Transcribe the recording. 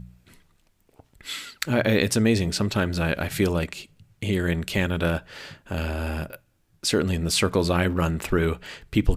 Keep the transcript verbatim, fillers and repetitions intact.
Uh, it's amazing. Sometimes I, I feel like here in Canada, uh, certainly in the circles I run through, people